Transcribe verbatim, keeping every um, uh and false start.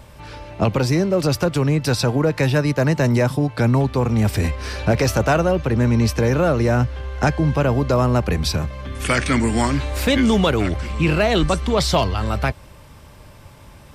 El president dels Estats Units assegura que ja ha dit a Netanyahu que no ho torni a fer. Aquesta tarda, el primer ministre israelià ha comparegut davant la premsa. Fet número u. Israel va actuar sol en l'atac